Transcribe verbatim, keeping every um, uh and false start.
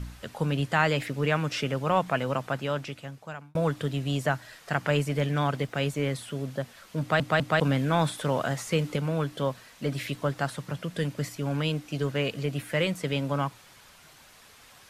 come l'Italia, e figuriamoci l'Europa, l'Europa di oggi che è ancora molto divisa tra paesi del nord e paesi del sud. Un paese pa- pa- come il nostro eh, sente molto le difficoltà, soprattutto in questi momenti dove le differenze vengono